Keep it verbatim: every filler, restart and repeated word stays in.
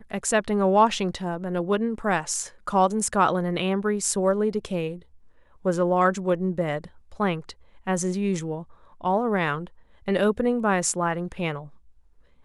excepting a washing tub and a wooden press, called in Scotland an ambry, sorely decayed, was a large wooden bed, planked, as is usual, all around, and opening by a sliding panel.